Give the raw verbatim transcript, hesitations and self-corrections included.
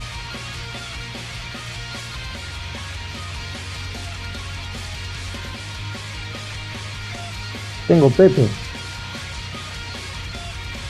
Tengo Pepe.